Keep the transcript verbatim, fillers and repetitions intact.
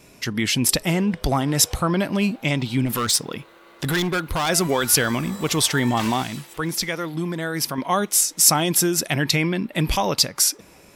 contributions to end blindness permanently and universally. The Greenberg Prize Award Ceremony, which will stream online, brings together luminaries from arts, sciences, entertainment, and politics